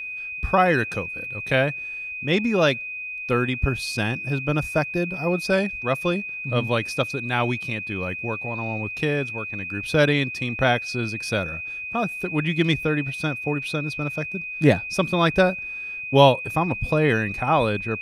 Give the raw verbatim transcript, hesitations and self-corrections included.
prior to COVID, okay? Maybe like thirty percent has been affected, I would say, roughly, mm-hmm. of like stuff that now we can't do, like work one-on-one with kids, work in a group setting, team practices, et cetera. Probably, th- would you give me thirty percent, forty percent has been affected? Yeah. Something like that? Well, if I'm a player in college or